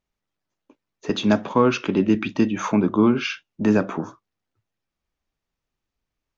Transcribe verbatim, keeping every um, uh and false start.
C'est une approche que les députés du Front de gauche désapprouvent.